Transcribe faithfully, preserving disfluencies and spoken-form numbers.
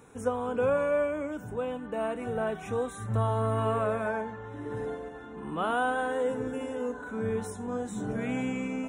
is on earth when Daddy lights your star, my little Christmas tree.